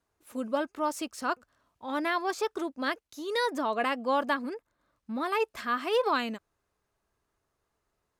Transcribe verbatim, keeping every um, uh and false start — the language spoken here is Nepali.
फुटबल प्रशिक्षक अनावश्यक रूपमा किन झगडा गर्दा हुन् मलाई थाहै भएन।